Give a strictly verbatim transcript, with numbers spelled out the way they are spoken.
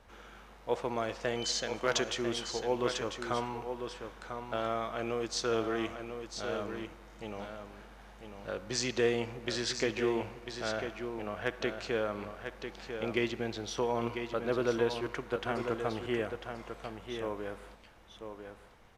offer my thanks and gratitude for all those who have come. Uh, I know it's a very, I know it's a very, you know, you know, busy day, busy schedule, busy schedule, you know, hectic, um, hectic engagements and so on. But nevertheless, you took the time to come here. So we have, so we have.